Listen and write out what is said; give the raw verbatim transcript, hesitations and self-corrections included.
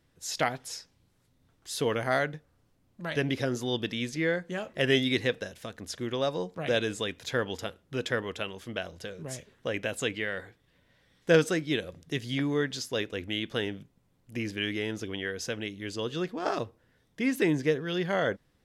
starts sort of hard, right, then becomes a little bit easier, yep, and then you get hit that fucking scooter level, right, that is like the turbo tu- the turbo tunnel from Battletoads, right, like that's like your that was like, you know, if you were just like like me playing these video games like when you're seven eight years old, you're like, wow, these things get really hard.